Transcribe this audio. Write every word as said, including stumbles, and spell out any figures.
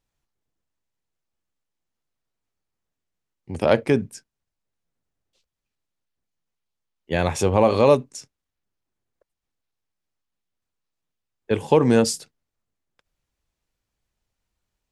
متأكد؟ يعني احسبها لك غلط. الخرم يا اسطى.